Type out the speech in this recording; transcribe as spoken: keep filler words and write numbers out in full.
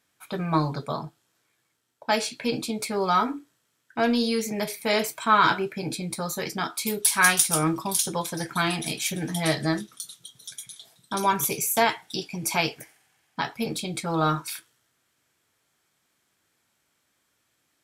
mouldable. Place your pinching tool on, only using the first part of your pinching tool so it's not too tight or uncomfortable for the client. It shouldn't hurt them. And once it's set, you can take that pinching tool off